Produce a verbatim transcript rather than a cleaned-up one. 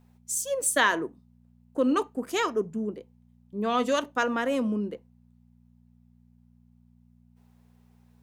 Sine Saloum ko nokku kewɗo duunde ñoojor palmarin munde